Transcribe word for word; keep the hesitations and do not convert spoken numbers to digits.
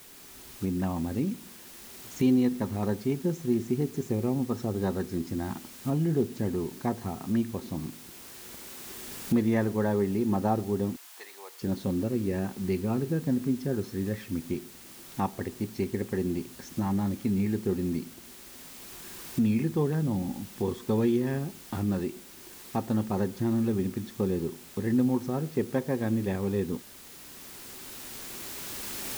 విన్నావా మరి? సీనియర్ కథా రచయిత శ్రీ సిహెచ్ శివరామప్రసాద్ గారు రచించిన అల్లుడు వచ్చాడు కథ మీకోసం. మిర్యాలగూడ వెళ్ళి మదార్గూడెం తిరిగి వచ్చిన సుందరయ్య దిగాలుగా కనిపించాడు శ్రీలక్ష్మికి. అప్పటికి చీకటి పడింది. స్నానానికి నీళ్లు తోడింది. నీళ్లు తోడాను, పోసుకోవయ్యా అన్నది. అతను పరధ్యానంలో వినిపించుకోలేదు. రెండు మూడు సార్లు చెప్పాక కానీ లేవలేదు.